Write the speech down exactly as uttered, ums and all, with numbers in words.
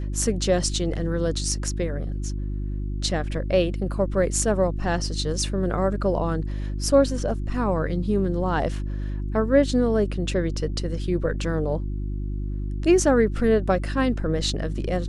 suggestion, and religious experience. Chapter eight incorporates several passages from an article on sources of power in human life, originally contributed to the Hubert Journal. These are reprinted by kind permission of the editor.